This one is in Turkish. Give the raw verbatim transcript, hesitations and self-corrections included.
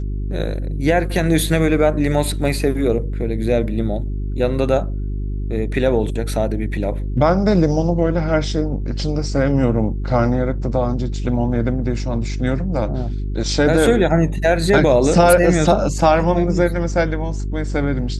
Ee, yerken de üstüne böyle ben limon sıkmayı seviyorum. Şöyle güzel bir limon. Yanında da e, pilav olacak. Sade bir pilav. Ben de limonu böyle her şeyin içinde sevmiyorum. Karnıyarıkta daha önce hiç limon yedim mi diye şu an düşünüyorum da. Ha. E, Ya Şeyde şöyle hani tercihe hani bağlı. sar, sa- Sevmiyorsan sarmanın sıkmayabilirsin. üzerine mesela limon sıkmayı severim. İşte